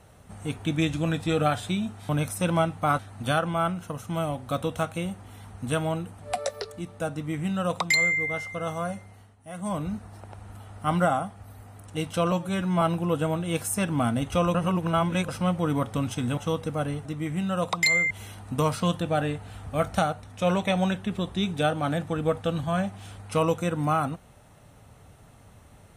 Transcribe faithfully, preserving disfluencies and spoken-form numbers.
একটি বীজগণিতীয় রাশি x এর মান পাঁচ, যার মান সবসময় অজ্ঞাত থাকে, যেমন ইত্যাদি বিভিন্ন রকমভাবে প্রকাশ করা হয়। এখন আমরা এই চলকের মানগুলো, যেমন x এর মান, এই চলক চলক নাম রেখে সময় পরিবর্তনশীল, যেমন হতে পারে বিভিন্ন রকমভাবে দশ হতে পারে। অর্থাৎ চলক এমন একটি প্রতীক যার মানের পরিবর্তন হয়। চলকের মান